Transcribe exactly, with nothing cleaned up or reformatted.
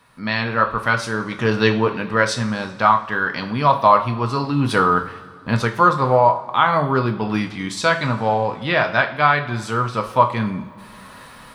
mad at our professor because they wouldn't address him as doctor, and we all thought he was a loser. And it's like, first of all, I don't really believe you. Second of all, yeah, that guy deserves a fucking